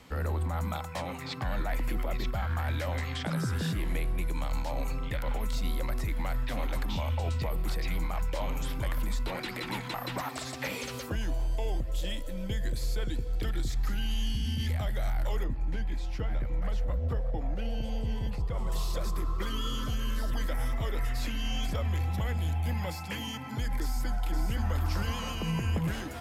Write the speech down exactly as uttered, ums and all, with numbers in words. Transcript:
That was my, my own. Unlike people, I be by my loan. I done see shit make nigga my moan. Dapper O G, I'ma take my tone. Like a mud old bug, bitch, I need my bones. Like a Flintstone, nigga, need my rocks. Ay. Real O G niggas selling through the screen. I got all them niggas tryna match my purple me. Stomach shots, they bleed. We got all the cheese. I make money in my sleep. Niggas sinking in my dream. Real